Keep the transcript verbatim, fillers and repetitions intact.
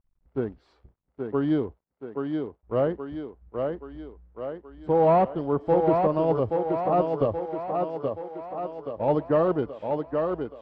things, things for you, things for you, right? For you, right? For you, right? For you. So often we're focused on all the focused on all the focused on all the all the garbage, all the garbage.